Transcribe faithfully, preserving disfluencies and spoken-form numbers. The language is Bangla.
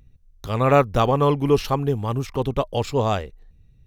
কানাডার দাবানলগুলোর সামনে মানুষ কতটা অসহায়!